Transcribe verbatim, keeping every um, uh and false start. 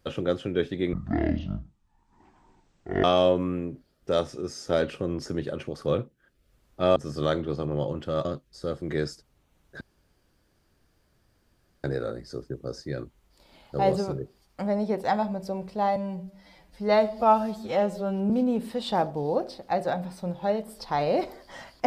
schon ganz schön durch die Gegend. Ähm, das ist halt schon ziemlich anspruchsvoll. Also solange du, sagen wir mal, unter surfen gehst, kann dir da nicht so viel passieren. Da Also, wenn ich jetzt einfach mit so einem kleinen, vielleicht brauche ich eher so ein Mini-Fischerboot, also einfach so ein Holzteil,